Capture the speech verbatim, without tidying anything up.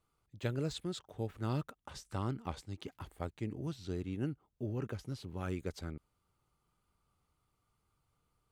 جنگلس منز خوفناک استان آسنٕکہِ افواہ كِنۍ اوس زٲیرینن اور گژھنس وایہ گژھان ۔